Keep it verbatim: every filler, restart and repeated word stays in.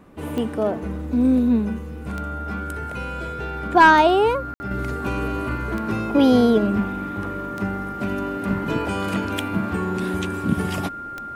Sigur. Mhm. Poi qui